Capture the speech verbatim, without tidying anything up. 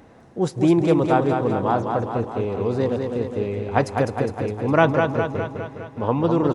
उस दीन के मुताबिक वो नमाज पढ़ते थे, रोजे रखते थे, हज करते थे, उम्रा करते थे, मोहम्मदुर